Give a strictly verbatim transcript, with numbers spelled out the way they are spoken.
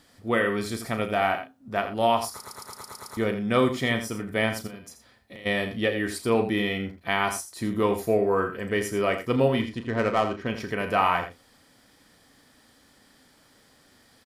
where it was just kind of that that lost, you had no chance of advancement, and yet you're still being asked to go forward, and basically like the moment you stick your head up out of the trench, you're going to die.